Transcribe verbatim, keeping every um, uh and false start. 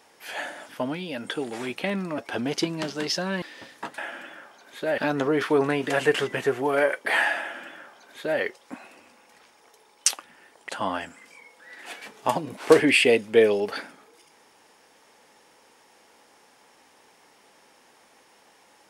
for me until the weekend, permitting as they say. So, and the roof will need a little bit of work. So, time on Brew Shed build.